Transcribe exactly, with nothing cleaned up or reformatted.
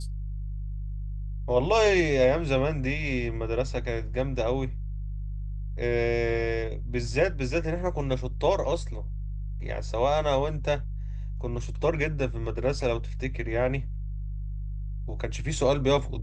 والله ايام زمان دي المدرسه كانت جامده قوي. آه، بالذات بالذات ان احنا كنا شطار اصلا. يعني سواء انا وانت كنا شطار جدا في المدرسه لو تفتكر يعني. وكانش في سؤال بيقف